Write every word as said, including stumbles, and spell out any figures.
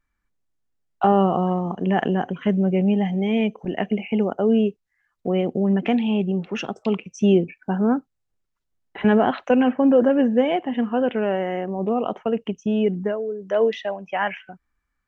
اه اه، لا لا، الخدمة جميلة هناك والأكل حلو قوي. و- والمكان هادي مفهوش أطفال كتير، فاهمة؟ احنا بقى اخترنا الفندق ده بالذات عشان خاطر آه، موضوع الأطفال الكتير ده والدوشة، وانتي عارفة.